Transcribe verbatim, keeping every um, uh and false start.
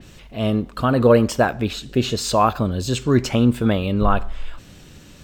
and kind of got into that vicious cycle, and it was just routine for me. And like,